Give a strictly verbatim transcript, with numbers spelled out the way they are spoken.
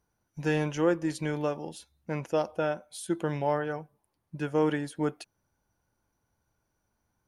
They enjoyed these new levels, and thought that "Super Mario" devotees would too.